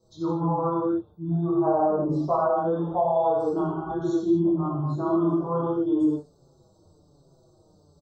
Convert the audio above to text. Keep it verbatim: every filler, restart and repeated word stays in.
Lord, you have inspired Paul as not here speaking on his own authority.